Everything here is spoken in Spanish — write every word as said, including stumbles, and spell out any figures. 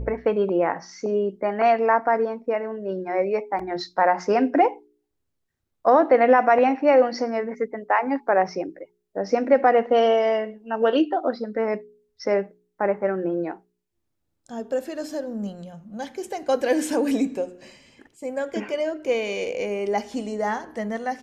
preferirías? ¿Si tener la apariencia de un niño de diez años para siempre o tener la apariencia de un señor de setenta años para siempre? O sea, ¿siempre parecer un abuelito o siempre ser, parecer un niño? Ay, prefiero ser un niño. No es que esté en contra de los abuelitos, sino que creo que eh, la agilidad, tener la